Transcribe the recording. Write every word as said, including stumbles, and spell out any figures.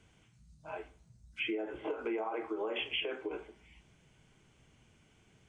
Uh, she has a symbiotic relationship with